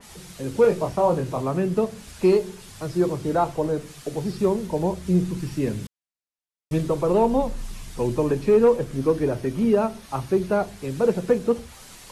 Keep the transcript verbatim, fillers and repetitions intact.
el jueves pasado en el Parlamento, que han sido consideradas por la oposición como insuficientes. Milton Perdomo, productor lechero, explicó que la sequía afecta en varios aspectos,